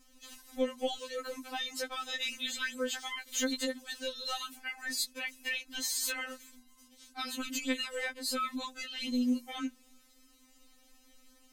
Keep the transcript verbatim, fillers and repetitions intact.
For all your complaints about the English language are treated with the love and respect they deserve. As we do in every episode, we'll be leaning on